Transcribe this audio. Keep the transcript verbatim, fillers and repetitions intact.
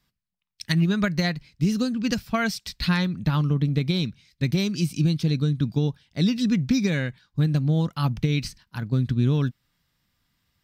And remember that this is going to be the first time downloading the game. The game is eventually going to go a little bit bigger when the more updates are going to be rolled.